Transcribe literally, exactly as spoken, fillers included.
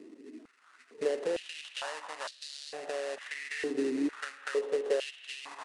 Method